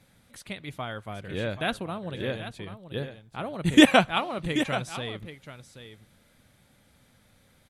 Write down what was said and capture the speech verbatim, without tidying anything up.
Can't be firefighters. Yeah, that's what I want to yeah. get that's into. What I want to yeah. get into. I don't want to pick. Yeah. I don't want to pick yeah. trying to save. I don't want to pick trying to save.